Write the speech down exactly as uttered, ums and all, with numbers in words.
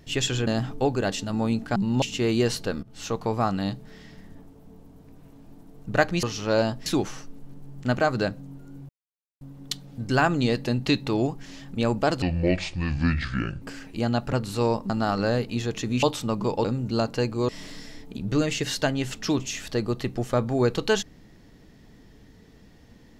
Cieszę, że ograć na moim moście jestem zszokowany. Brak mi że słów. Naprawdę. Dla mnie ten tytuł miał bardzo mocny wydźwięk. Ja na kanale i rzeczywiście mocno go odem, dlatego byłem się w stanie wczuć w tego typu fabułę. To też